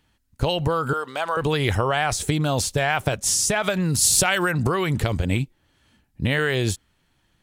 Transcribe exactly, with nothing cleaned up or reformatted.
Kohlberger memorably harassed female staff at Seven Siren Brewing Company near his